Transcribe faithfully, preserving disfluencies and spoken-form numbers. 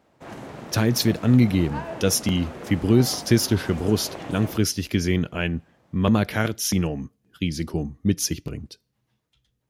Teils wird angegeben, dass die fibrös-zystische Brust langfristig gesehen ein Mammakarzinom-Risiko mit sich bringt.